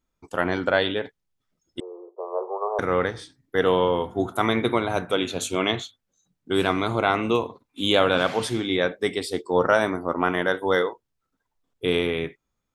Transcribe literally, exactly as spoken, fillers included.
mostrar en el tráiler y tenga algunos errores, pero justamente con las actualizaciones lo irán mejorando y habrá la posibilidad de que se corra de mejor manera el juego. Eh,